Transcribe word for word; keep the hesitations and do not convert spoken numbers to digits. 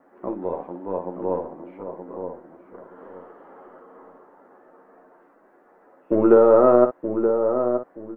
الله الله الله الله الله. أولئك